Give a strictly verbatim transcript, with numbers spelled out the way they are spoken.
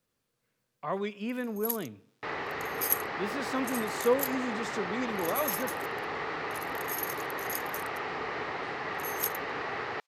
Are we even willing? This is something that's so easy just to read and go, that was good.